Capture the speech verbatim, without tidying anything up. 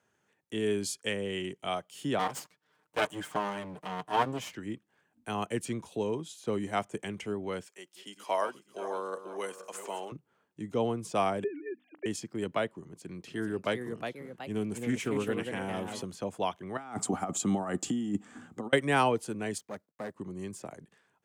is a uh, kiosk that you find uh, on the street. Uh, it's enclosed, so you have to enter with a key card or with a phone. You go inside, basically a bike room. It's an interior bike room. You know, in the future, we're going to have some self-locking racks. We'll have some more I T. But right now, it's a nice bike, bike room on the inside.